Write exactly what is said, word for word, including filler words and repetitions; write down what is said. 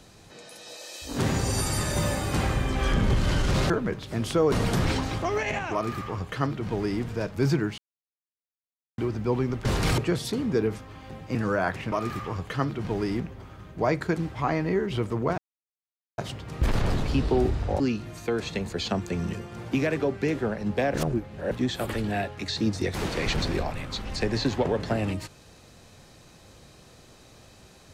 Pyramids. And so it, a lot of people have come to believe that visitors do with the building the pyramids. It just seemed that if interaction, a lot of people have come to believe, why couldn't pioneers of the West? People are really thirsting for something new. You got to go bigger and better. We do something that exceeds the expectations of the audience. Say, this is what we're planning for.